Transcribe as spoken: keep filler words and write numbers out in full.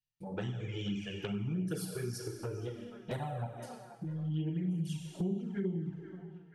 obra igreja, então muitas coisas que eu fazia eram ótimas. E eu lembro de como eu